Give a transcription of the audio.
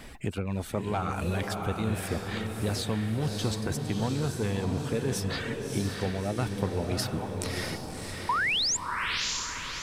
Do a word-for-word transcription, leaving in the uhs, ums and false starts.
y reconocer la, la experiencia. Ya son muchos testimonios de mujeres incomodadas por lo mismo.